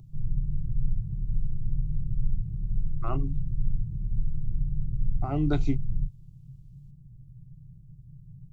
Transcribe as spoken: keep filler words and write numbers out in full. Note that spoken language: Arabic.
عن... عندك